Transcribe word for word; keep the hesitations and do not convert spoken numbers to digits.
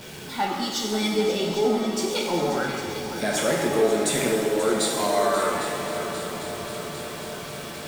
have each landed a Golden Ticket Award. That's right, the Golden Ticket Awards are